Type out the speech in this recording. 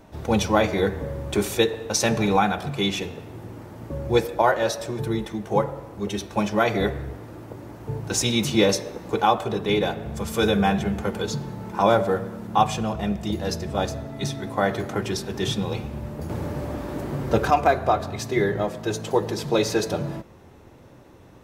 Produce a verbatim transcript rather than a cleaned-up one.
points right here to fit assembly line application. With R S two thirty-two port, which is points right here, the C D T S could output the data for further management purpose. However, optional M D S device is required to purchase additionally. The compact box exterior of this torque display system